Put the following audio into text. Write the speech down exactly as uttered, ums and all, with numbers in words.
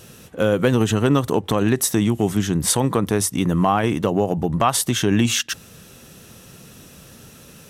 Äh, wenn ihr euch erinnert, ob der letzte Eurovision Song Contest in Mai, da war bombastische Licht